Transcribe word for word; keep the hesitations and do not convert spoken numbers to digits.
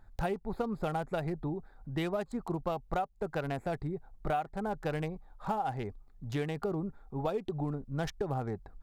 थाईपुसम सणाचा हेतू देवाची कृपा प्राप्त करण्यासाठी प्रार्थना करणे हा आहे, जेणेकरून वाईट गुण नष्ट व्हावेत.